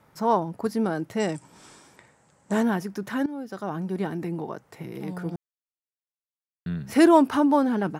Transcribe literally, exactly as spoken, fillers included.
그래서 코지마한테 나는 아직도 타노 여자가 완결이 안 된 것 같아. 어. 그러면 음. 새로운 판본을 하나